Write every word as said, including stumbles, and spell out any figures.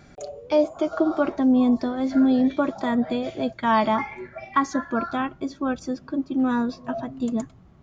Este comportamiento es muy importante de cara a soportar esfuerzos continuados a fatiga.